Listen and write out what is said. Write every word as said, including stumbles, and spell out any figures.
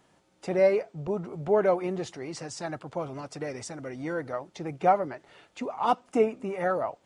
Today, Bordeaux Industries has sent a proposal, not today, they sent it about a year ago, to the government to update the Arrow